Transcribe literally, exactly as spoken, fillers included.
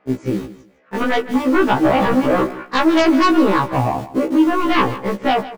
in seeds. And I'm like, well, hold on, right? I'm, I'm not having alcohol. We, we really don't. And so